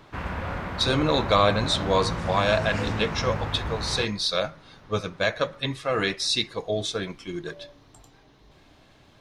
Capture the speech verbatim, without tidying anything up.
Terminal guidance was via an electro-optical sensor with a backup infrared seeker also included.